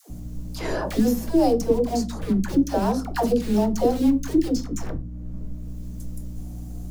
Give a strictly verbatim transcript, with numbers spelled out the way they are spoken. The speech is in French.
Le feu a été reconstruit plus tard avec une lanterne plus petite.